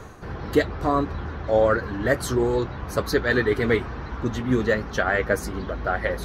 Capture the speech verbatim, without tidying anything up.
Gate pump और let's roll. सबसे पहले देखें भाई, कुछ भी हो जाए चाय का सीन बनता है।